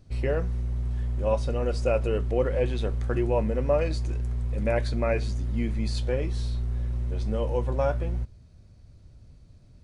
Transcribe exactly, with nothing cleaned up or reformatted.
Here, you'll also notice that their border edges are pretty well minimized. It maximizes the U V space. There's no overlapping.